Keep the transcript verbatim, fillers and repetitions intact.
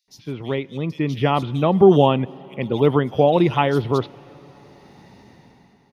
is rate LinkedIn Jobs number one and delivering quality hires versus